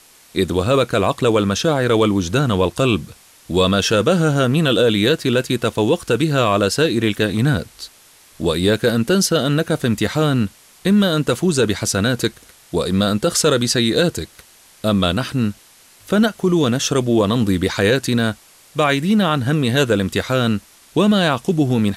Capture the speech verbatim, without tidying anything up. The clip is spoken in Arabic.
إذ وهبك العقل والمشاعر والوجدان والقلب وما شابهها من الآليات التي تفوقت بها على سائر الكائنات. وإياك أن تنسى أنك في امتحان، إما أن تفوز بحسناتك وإما أن تخسر بسيئاتك. أما نحن فنأكل ونشرب ونمضي بحياتنا بعيدين عن هم هذا الامتحان وما يعقبه من